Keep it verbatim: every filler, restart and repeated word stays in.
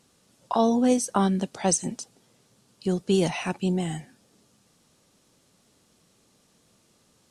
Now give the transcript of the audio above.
Always on the present, you'll be a happy man.